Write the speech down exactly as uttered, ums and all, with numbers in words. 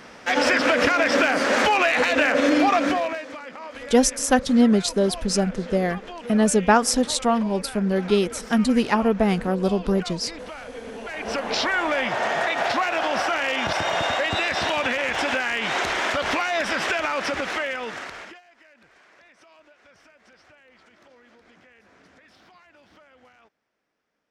Alexis McAllister, bullet header, what a ball in by Harvey. Just such an image those presented there, and as about such strongholds from their gates unto the outer bank are little bridges. Made some truly incredible saves in this one here today. The players are still out of the field. Jürgen is on at the centre stage before he will begin his final farewell.